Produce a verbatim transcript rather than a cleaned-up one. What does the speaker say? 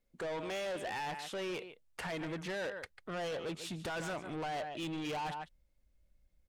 Gome is actually kind of a jerk, right? Like, she doesn't let Inuyasha